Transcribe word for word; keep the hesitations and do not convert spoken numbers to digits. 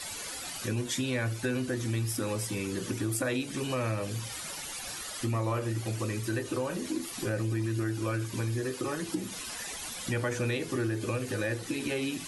Eu não tinha tanta dimensão assim ainda, porque eu saí de uma, de uma loja de componentes eletrônicos, eu era um vendedor de loja de componentes eletrônicos, me apaixonei por eletrônica, elétrica, e aí